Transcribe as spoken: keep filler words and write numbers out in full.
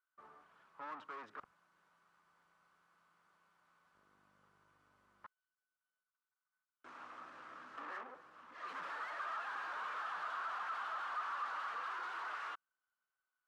Hornsby's got...